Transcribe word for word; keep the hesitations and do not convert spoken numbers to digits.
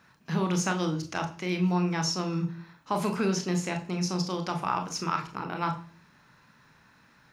hur det ser ut, att det är många som har funktionsnedsättning som står utanför arbetsmarknaden. Att